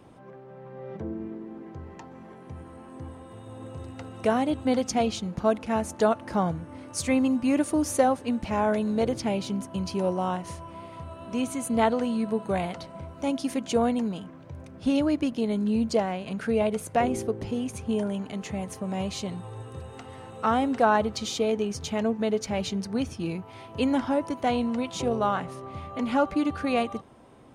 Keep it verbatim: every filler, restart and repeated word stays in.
guided meditation podcast dot com, streaming beautiful self-empowering meditations into your life. This is Natalie Ubel Grant. Thank you for joining me. Here we begin a new day and create a space for peace, healing and transformation. I am guided to share these channeled meditations with you in the hope that they enrich your life and help you to create the